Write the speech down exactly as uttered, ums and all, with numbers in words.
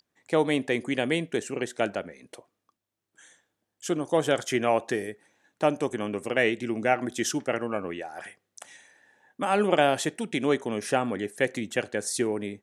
che aumenta inquinamento e surriscaldamento. Sono cose arcinote, tanto che non dovrei dilungarmici su per non annoiare. Ma allora, se tutti noi conosciamo gli effetti di certe azioni,